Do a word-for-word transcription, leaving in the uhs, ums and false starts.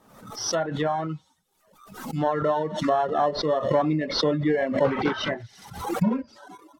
Sir John Murdoch was also a prominent soldier and politician.